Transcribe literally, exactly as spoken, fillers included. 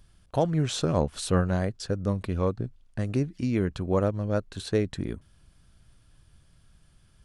"Calm yourself, Sir Knight," said Don Quixote, "and give ear to what I am about to say to you.